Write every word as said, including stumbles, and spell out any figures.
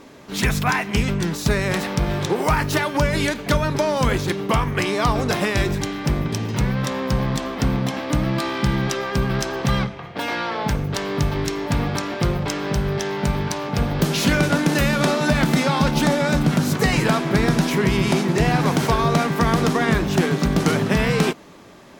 Just like Newton said, watch out where you're going, boys, you bump me on the head. Should've never left the orchard, stayed up in the tree, never fallen from the branches, but hey.